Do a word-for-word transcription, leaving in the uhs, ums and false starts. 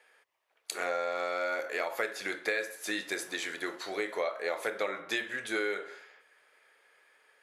Euh, et en fait, il le teste, tu sais, il teste des jeux vidéo pourris, quoi. Et en fait, dans le début de...